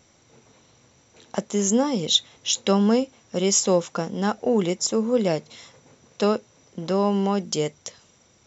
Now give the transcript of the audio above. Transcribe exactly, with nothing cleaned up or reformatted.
а ты знаешь что мы рисовка на улицу гулять то домодед